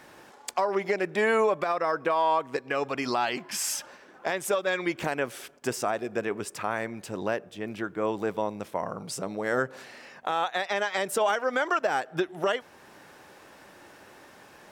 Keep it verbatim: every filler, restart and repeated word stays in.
are we going to do about our dog that nobody likes? And so then we kind of decided that it was time to let Ginger go live on the farm somewhere. Uh, and, and, and so I remember that, that right